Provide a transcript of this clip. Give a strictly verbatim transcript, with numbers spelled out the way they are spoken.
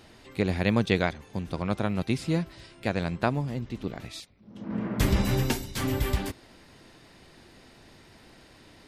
que les haremos llegar, junto con otras noticias que adelantamos en titulares.